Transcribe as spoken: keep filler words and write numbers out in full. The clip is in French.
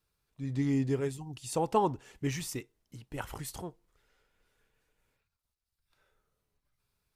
Des, des- des raisons qui s'entendent. Mais juste, c'est hyper frustrant.